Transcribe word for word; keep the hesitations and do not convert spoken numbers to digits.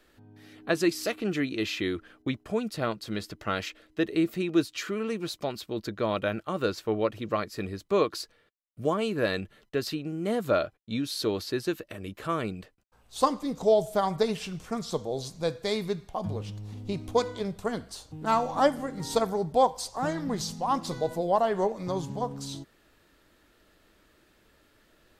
As a secondary issue, we point out to Mister Prash that if he was truly responsible to God and others for what he writes in his books, why then does he never use sources of any kind? Something called Foundation Principles that David published, he put in print. Now, I've written several books. I am responsible for what I wrote in those books.